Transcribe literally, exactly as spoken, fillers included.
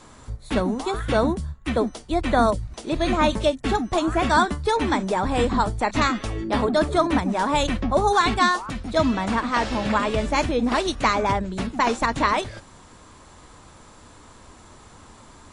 數一數，讀一讀。呢本係極速拼寫講中文遊戲學習冊，有好多中文遊戲，好好玩噶。中文學校同華人社團可以大量免費索取。